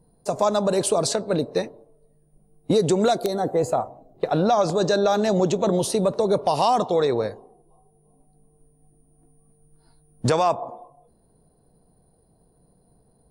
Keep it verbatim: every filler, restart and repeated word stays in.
सफ़ा नंबर एक सौ अड़सठ पर लिखते हैं, ये जुमला कहना कैसा कि अल्लाह अज़्ज़ व जल्ला ने मुझ पर मुसीबतों के पहाड़ तोड़े हुए हैं। जवाब,